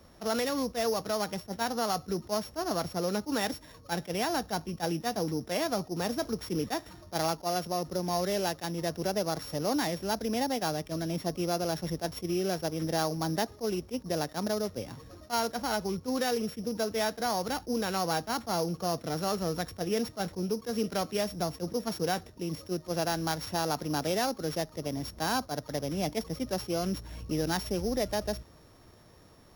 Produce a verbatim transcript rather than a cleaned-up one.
El Parlament Europeu aprova aquesta tarda la proposta de Barcelona Comerç per crear la capitalitat europea del comerç de proximitat, per a la qual es vol promoure la candidatura de Barcelona. És la primera vegada que una iniciativa de la societat civil esdevindrà un mandat polític de la Cambra Europea. Pel que fa a la cultura, l'Institut del Teatre obre una nova etapa, un cop resolts els expedients per conductes impròpies del seu professorat. L'Institut posarà en marxa a la primavera el projecte Benestar per prevenir aquestes situacions i donar seguretat a